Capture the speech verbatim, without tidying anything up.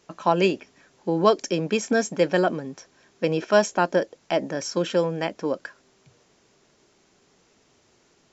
a colleague who worked in business development when he first started at the social network